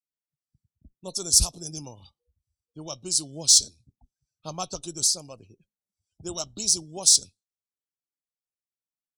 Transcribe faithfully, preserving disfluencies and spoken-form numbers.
Nothing is happening anymore. They were busy washing. Am I talking to somebody here? They were busy washing.